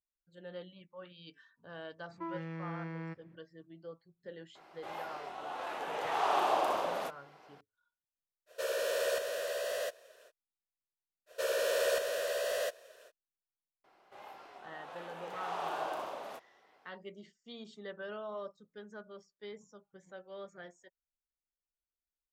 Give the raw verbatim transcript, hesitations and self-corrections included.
Genere lì, poi, ehm, da super fan ho sempre seguito tutte le uscite degli album perché importanti. Eh, bella domanda. Anche difficile, però c'ho pensato spesso a questa cosa e se